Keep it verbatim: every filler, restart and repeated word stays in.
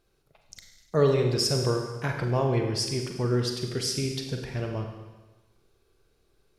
Early in December, Akamawi received orders to proceed to the Panama.